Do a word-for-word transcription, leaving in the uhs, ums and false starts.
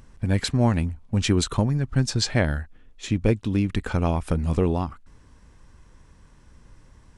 The next morning, when she was combing the prince's hair, she begged leave to cut off another lock.